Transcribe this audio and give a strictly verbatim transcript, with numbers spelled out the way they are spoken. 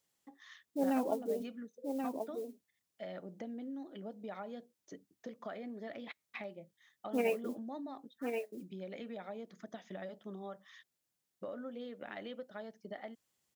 يانهار فأول ما أبيض! باجيب له صورة يانهار مامته أبيض! آآ قدّام منّه، الواد بيعيّط تلقائيًا من غير أي حاجة، أول ما باقول له: "ماما" مش عارفة بيلاقيه بيعيّط وفتح في العياط وانهار، باقول له: "ليه ب ليه بتعيّط كده؟" قال